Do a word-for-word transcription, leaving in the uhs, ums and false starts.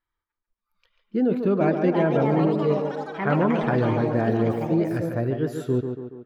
یه نکته رو باید بگم و اون اینه که تمام پیام‌های دریافتی از طریق صوت